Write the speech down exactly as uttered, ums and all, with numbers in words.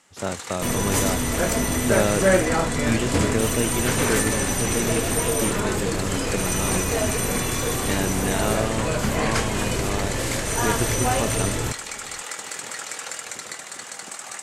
Stop, stop, oh my god. Uh, you just feel like, you know, for everything, because they make people like their mouth to my mouth. And now, oh my god. We have to keep on